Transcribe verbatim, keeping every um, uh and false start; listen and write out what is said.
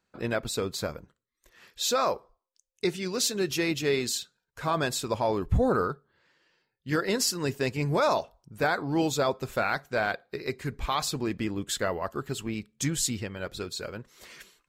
in episode seven. So if you listen to J J's comments to the Hollywood Reporter, you're instantly thinking, well, that rules out the fact that it could possibly be Luke Skywalker, because we do see him in episode seven.